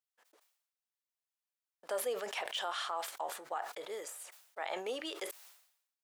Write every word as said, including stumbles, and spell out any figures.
doesn't even capture half of what it is, right? And maybe it's